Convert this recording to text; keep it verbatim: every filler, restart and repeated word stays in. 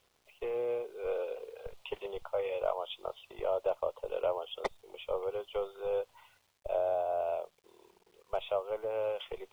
که کلینیک های روانشناسی یا دفاتر روانشناسی مشاوره جزء مشاغل خیلی